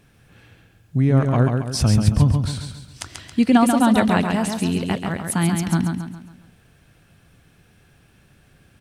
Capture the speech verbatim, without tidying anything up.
We are, we are Art, Art Science, Science Punks. Punks. You can, you also, can also find our podcast feed at Art Science Punk.